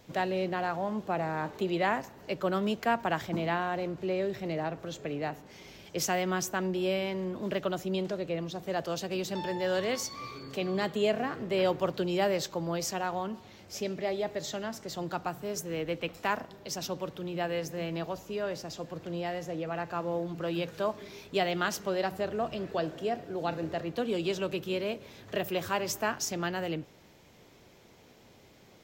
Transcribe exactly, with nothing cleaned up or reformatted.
En Aragón para actividad económica, para generar empleo y generar prosperidad. Es además también un reconocimiento que queremos hacer a todos aquellos emprendedores que en una tierra de oportunidades como es Aragón siempre haya personas que son capaces de detectar esas oportunidades de negocio, esas oportunidades de llevar a cabo un proyecto y además poder hacerlo en cualquier lugar del territorio, y es lo que quiere reflejar esta Semana del Empleo.